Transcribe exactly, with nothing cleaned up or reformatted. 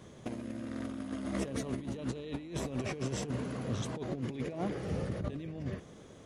Sense els mitjans aeris doncs això es, es pot complicar. Tenim un